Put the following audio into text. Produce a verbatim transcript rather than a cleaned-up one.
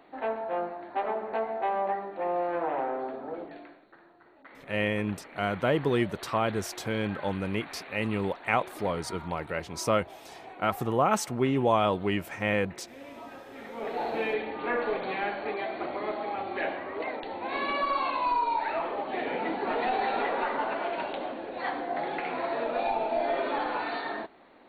And uh, they believe the tide has turned on the net annual outflows of migration. So uh, for the last wee while, we've had